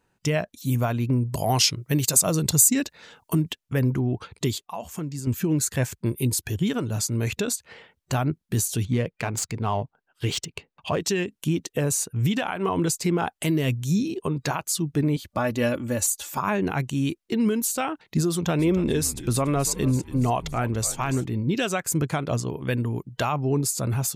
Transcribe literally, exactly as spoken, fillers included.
der jeweiligen Branchen. Wenn dich das also interessiert und wenn du dich auch von diesen Führungskräften inspirieren lassen möchtest, dann bist du hier ganz genau richtig. Heute geht es wieder einmal um das Thema Energie und dazu bin ich bei der Westfalen A G in Münster. Dieses Unternehmen ist besonders in Nordrhein-Westfalen und in Niedersachsen bekannt. Also wenn du da wohnst, dann hast